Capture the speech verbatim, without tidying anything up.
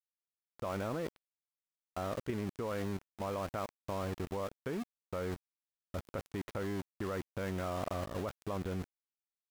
dynamic. Uh, I've been enjoying my life outside of work too, so especially co-curating uh, a West London